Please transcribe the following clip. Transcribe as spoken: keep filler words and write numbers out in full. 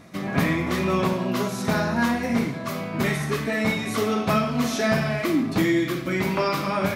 Hanging on the sky, miss the days of the sunshine till the be mine.